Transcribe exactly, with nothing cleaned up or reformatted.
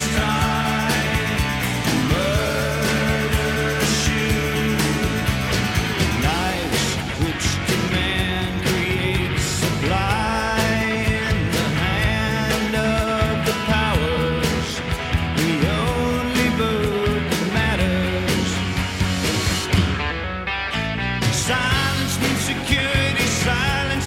Silence means security, silence